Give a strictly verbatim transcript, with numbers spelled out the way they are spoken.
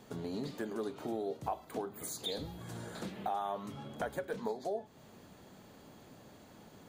the mean. Didn't really pull up towards the skin. Um, I kept it mobile.